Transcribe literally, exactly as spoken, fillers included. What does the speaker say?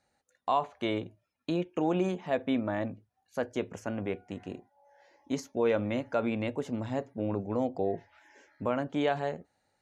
Of के ए truly happy man, सच्चे प्रसन्न व्यक्ति के। इस पोयम में कवि ने कुछ महत्वपूर्ण गुणों को वर्णन किया है।